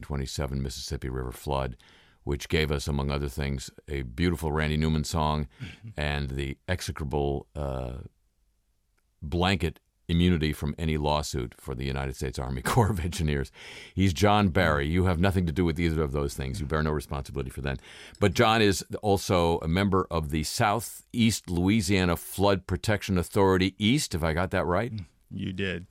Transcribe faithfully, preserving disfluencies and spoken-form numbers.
twenty-seven Mississippi River flood, which gave us, among other things, a beautiful Randy Newman song and the execrable uh, blanket immunity from any lawsuit for the United States Army Corps of Engineers. He's John Barry. You have nothing to do with either of those things. You bear no responsibility for them. But John is also a member of the Southeast Louisiana Flood Protection Authority East, if I got that right. You did.